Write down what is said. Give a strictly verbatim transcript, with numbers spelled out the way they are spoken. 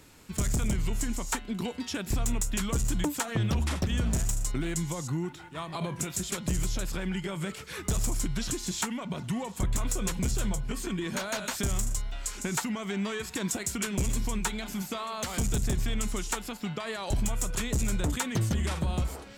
Zeig's dann in so vielen verfickten Gruppenchats an, ob die Leute die Zeilen auch kapieren. Leben war gut, ja, aber plötzlich war diese scheiß Reimliga weg. Das war für dich richtig schlimm, aber du Opfer kamst dann noch nicht einmal bis in die Herz, ja. Nennst du mal wen Neues kennt, zeigst du den Runden von den ganzen Stars und erzählst denen voll stolz, dass du da ja auch mal vertreten in der Trainingsliga warst.